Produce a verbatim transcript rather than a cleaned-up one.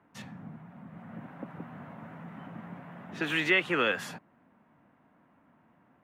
This is ridiculous.